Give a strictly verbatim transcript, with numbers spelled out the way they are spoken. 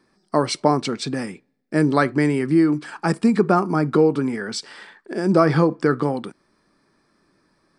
our sponsor today. And like many of you, I think about my golden years, and I hope they're golden.